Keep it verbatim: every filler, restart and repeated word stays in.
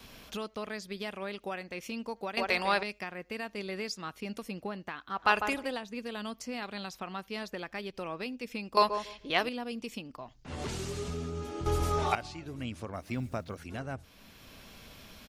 Metro Torres Villarroel cuarenta y cinco cuarenta y nueve, carretera de Ledesma ciento cincuenta. A partir de las diez de la noche abren las farmacias de la calle Toro veinticinco y Ávila veinticinco. Ha sido una información patrocinada